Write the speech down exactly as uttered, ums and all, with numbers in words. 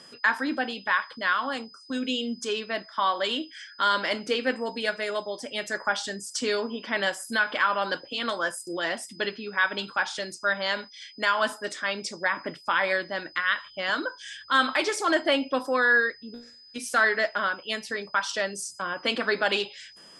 everybody back now, including David Pauly. Um, and David will be available to answer questions too. He kind of snuck out on the panelist list, but if you have any questions for him, now is the time to rapid fire them at him. Um, I just want to thank, before we start um, answering questions, uh, thank everybody